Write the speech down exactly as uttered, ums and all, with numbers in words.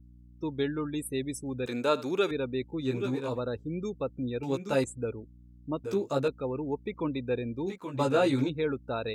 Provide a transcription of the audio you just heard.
ಬೆಳ್ಳುಳ್ಳಿ ಸೇವಿಸುವುದರಿಂದ ದೂರವಿರಬೇಕು ಎಂದು ಅವರ ಹಿಂದೂ ಪತ್ನಿಯರು ಒತ್ತಾಯಿಸಿದರು ಮತ್ತು ಅದಕ್ಕವರು ಒಪ್ಪಿಕೊಂಡಿದ್ದರೆಂದು ಬದಾಯುನಿ ಹೇಳುತ್ತಾರೆ.